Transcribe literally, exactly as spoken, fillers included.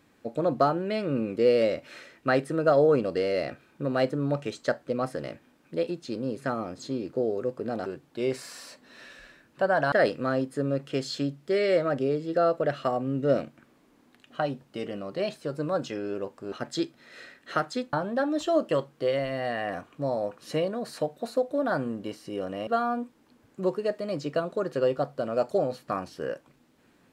この盤面で、マイツムが多いので、マイツムも消しちゃってますね。で、いち、に、さん、し、ご、ろく、ななです。ただ、ライン、マイツム消して、まあ、ゲージがこれ半分入ってるので、必要ツムはじゅうろく、はち。はち、ランダム消去って、もう性能そこそこなんですよね。一番僕がやってね、時間効率が良かったのがコンスタンス。